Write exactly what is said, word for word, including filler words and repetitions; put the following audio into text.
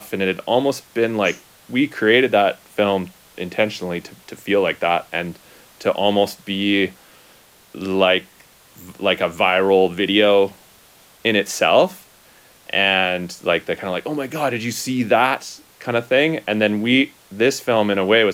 and it had almost been like we created that film intentionally to, to feel like that and to almost be like like a viral video in itself, and like the kind of like, oh my god, did you see that kind of thing? And then we this film in a way was